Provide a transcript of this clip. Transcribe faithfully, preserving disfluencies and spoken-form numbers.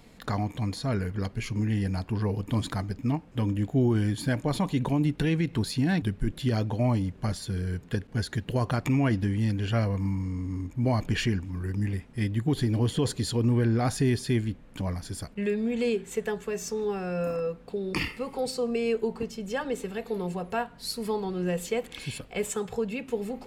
quarante ans de ça, la pêche au mulet, il y en a toujours autant jusqu'à maintenant. Donc du coup, c'est un poisson qui grandit très vite aussi. Hein. De petit à grand, il passe euh, peut-être presque trois à quatre mois, il devient déjà euh, bon à pêcher le, le mulet. Et du coup, c'est une ressource qui se renouvelle assez, assez vite. Voilà, c'est ça. Le mulet, c'est un poisson euh, qu'on peut consommer au quotidien, mais c'est vrai qu'on n'en voit pas souvent dans nos assiettes. C'est ça. Est-ce un produit pour vous